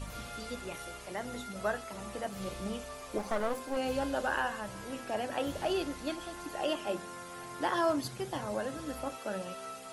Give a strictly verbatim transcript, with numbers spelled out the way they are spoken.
كتير، يعني الكلام مش مجرد كلام كده بنرميه وخلاص ويلا بقى هنقول كلام اي اي يمشي في اي حاجه. لا هو مش كده، هو لازم نفكر يعني